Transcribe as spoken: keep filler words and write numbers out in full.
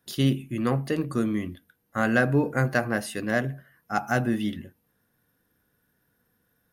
Quai une antenne commune, un labo international à Abbeville.